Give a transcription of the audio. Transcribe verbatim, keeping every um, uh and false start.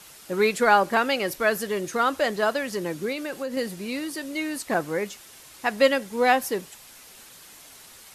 The retrial coming as President Trump and others in agreement with his views of news coverage have been aggressive